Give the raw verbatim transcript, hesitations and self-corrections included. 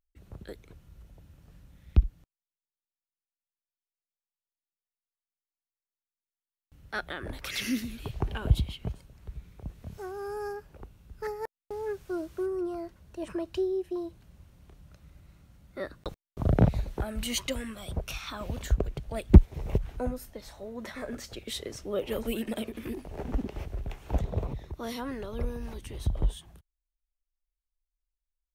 Oh, I'm not gonna mute it. Oh, it's just right. There's my T V. Yeah. I'm just on my couch, which, like, almost this whole downstairs is literally my room. Well, I have another room which is also